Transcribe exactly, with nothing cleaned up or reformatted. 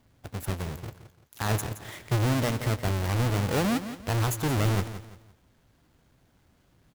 verwenden. Also, gewöhne deinen Körper langsam um, dann hast du Länge.